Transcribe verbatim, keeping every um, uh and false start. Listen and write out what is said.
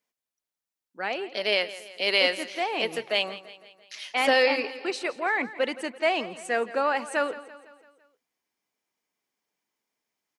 Right? It is. It is. It's a thing. It's a thing. And, so and I wish it weren't, but it's a thing. So go. So